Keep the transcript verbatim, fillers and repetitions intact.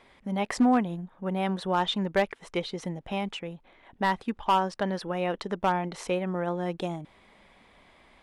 The next morning, when Anne was washing the breakfast dishes in the pantry, Matthew paused on his way out to the barn to say to Marilla again,